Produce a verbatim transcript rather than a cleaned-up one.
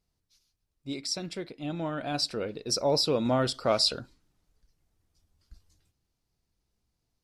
The eccentric Amor asteroid is also a Mars-crosser.